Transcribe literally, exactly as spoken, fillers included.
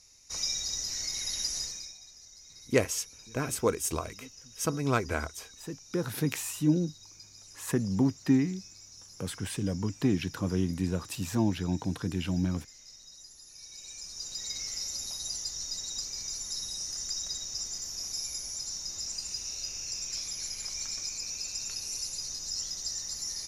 Yes, that's what it's like. Something like that. Cette perfection, cette beauté, parce que c'est la beauté. J'ai travaillé avec des artisans, j'ai rencontré des gens merveilleux.